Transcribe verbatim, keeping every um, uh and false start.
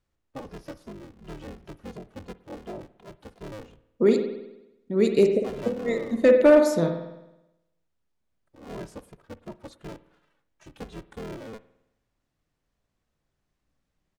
Oui, oui, et ça fait, ça fait peur, ça. Ouais, ça fait très peur parce que tu te dis que